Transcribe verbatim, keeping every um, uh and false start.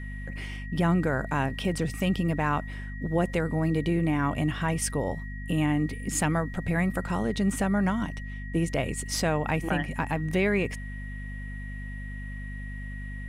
younger. Uh, kids are thinking about what they're going to do now in high school, and some are preparing for college and some are not these days. So I think right. I, I'm very excited